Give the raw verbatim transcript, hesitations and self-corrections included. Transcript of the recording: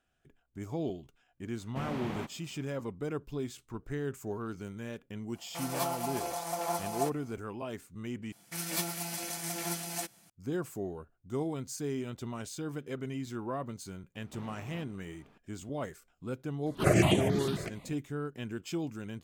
Behold, it is my will that she should have a better place prepared for her than that in which she now lives, in order that her life may be. Therefore, go and say unto my servant Ebenezer Robinson, and to my handmaid, his wife, let them open the doors and take her and her children into